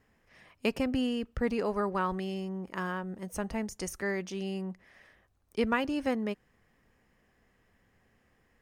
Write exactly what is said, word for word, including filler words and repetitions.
It can be pretty overwhelming um, and sometimes discouraging. It might even make